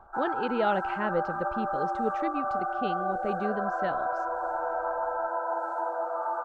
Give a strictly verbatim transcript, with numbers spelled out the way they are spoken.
One idiotic habit of the people is to attribute to the king what they do themselves.